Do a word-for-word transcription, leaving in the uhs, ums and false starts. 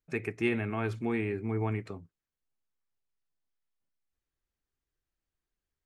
que tiene, ¿no? Es muy, es muy bonito.